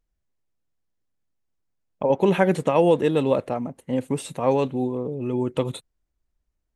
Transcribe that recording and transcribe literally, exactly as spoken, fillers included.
هو كل حاجة تتعوض إلا الوقت عامة، يعني فلوس تتعوض و- والطاقة